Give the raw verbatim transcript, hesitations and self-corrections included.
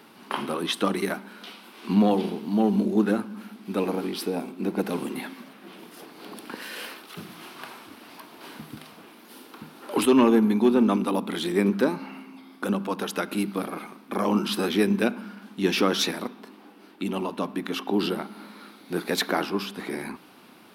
de la història molt, molt moguda de la revista de Catalunya. Us dono la benvinguda en nom de la presidenta, que no pot estar aquí per raons d'agenda, i això és cert, i no la tòpica excusa d'aquests casos, que